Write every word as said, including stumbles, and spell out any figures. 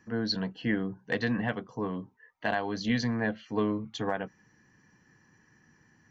booze in a queue, they didn't have a clue that I was using their flu to write a